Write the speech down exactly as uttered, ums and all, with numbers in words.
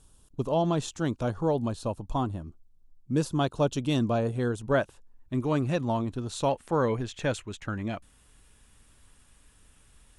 With all my strength I hurled myself upon him, missed my clutch again by a hair's breadth, and going headlong into the salt furrow his chest was turning up.